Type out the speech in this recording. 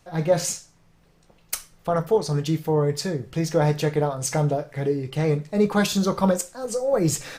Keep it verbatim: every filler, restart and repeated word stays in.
I guess, final thoughts on the G four oh two. Please go ahead, check it out on scam dot co dot U K. And any questions or comments, as always,